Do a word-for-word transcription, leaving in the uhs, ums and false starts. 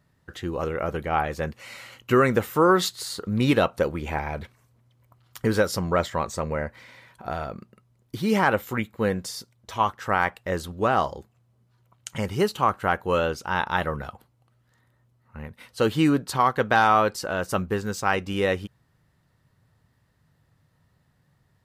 to other other guys. And during the first meetup that we had, it was at some restaurant somewhere, um, he had a frequent talk track as well. And his talk track was, I, I don't know. Right? So he would talk about uh, some business idea. He